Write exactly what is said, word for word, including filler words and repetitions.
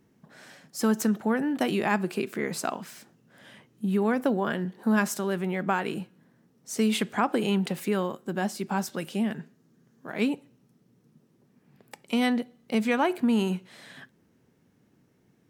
So it's important that you advocate for yourself. You're the one who has to live in your body, so you should probably aim to feel the best you possibly can, right? And if you're like me,